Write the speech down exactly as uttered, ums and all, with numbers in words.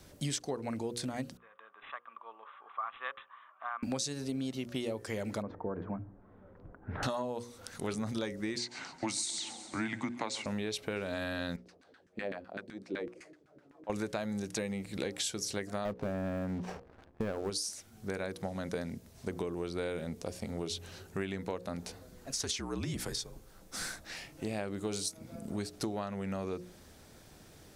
You scored one goal tonight. The, the, the second goal of, of A Z. Um, was it immediately, okay, I'm gonna score this one? No, it was not like this. It was really good pass from Jesper, and yeah, I do it like all the time in the training, like shoots like that, and yeah, it was the right moment, and the goal was there, and I think it was really important. And such a relief, I saw. Yeah, because with two one we know that